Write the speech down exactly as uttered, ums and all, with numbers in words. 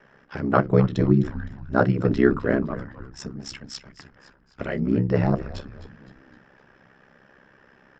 I'm not going to do either, not even to your grandmother, said Mister Inspector. But I mean to have it.